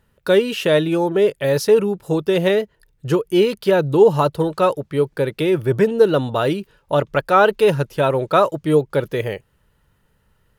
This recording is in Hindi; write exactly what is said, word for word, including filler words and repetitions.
कई शैलियों में ऐसे रूप होते हैं जो एक या दो हाथों का उपयोग करके विभिन्न लंबाई और प्रकार के हथियारों का उपयोग करते हैं।